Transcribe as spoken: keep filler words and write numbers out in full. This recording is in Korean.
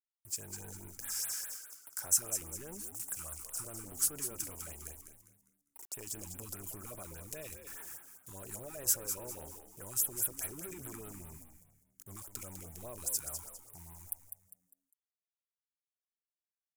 이제는 가사가 있는 그런 하나님 목소리가 들어가 있는 재즈 넘버들을 골라봤는데 어, 영화에서요, 영화 속에서 배우들이 부른 음악들 한번 모아봤어요. 음,